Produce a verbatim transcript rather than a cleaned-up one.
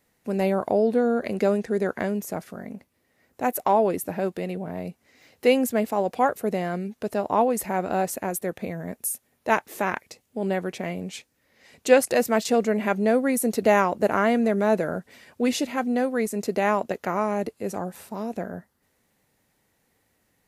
when they are older and going through their own suffering. That's always the hope anyway. Things may fall apart for them, but they'll always have us as their parents. That fact will never change. Just as my children have no reason to doubt that I am their mother, we should have no reason to doubt that God is our Father.